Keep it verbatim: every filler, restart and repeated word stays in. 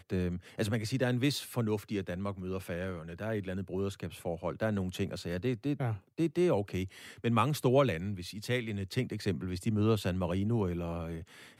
Øh, altså man kan sige, at der er en vis fornuft i, at Danmark møder Færøerne. Der er et eller andet broderskabsforhold. Der er nogle ting at sige. Det, det, ja. det, det er okay. Men mange store lande, hvis Italien er et tænkt eksempel, hvis de møder San Marino eller,